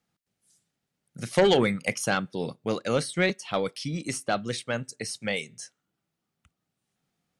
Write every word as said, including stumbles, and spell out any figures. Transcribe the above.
The following example will illustrate how a key establishment is made.